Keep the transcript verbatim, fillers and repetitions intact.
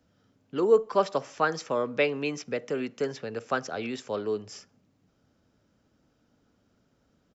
lower cost of funds for a bank means better returns when the funds are used for loans